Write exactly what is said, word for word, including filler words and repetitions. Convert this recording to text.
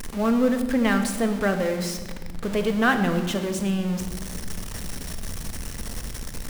One would have pronounced them brothers, but they did not know each other's names.